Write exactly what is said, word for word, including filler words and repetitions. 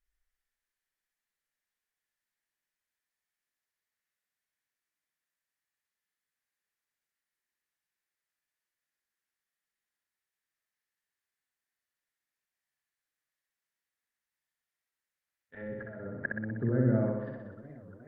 É, cara, é muito legal.